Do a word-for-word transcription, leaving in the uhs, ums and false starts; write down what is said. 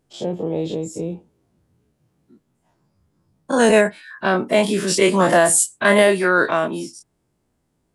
Shin from A J C. Hello there. Um, thank you for speaking with us. I know you're um, you